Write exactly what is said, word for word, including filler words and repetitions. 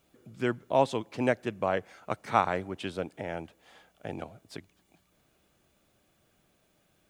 they're also connected by a chi, which is an and. I know, it's a